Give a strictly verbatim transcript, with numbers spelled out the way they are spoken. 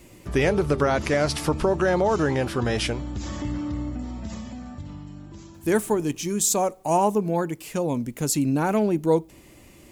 At the end of the broadcast for program ordering information. Therefore the Jews sought all the more to kill him, because he not only broke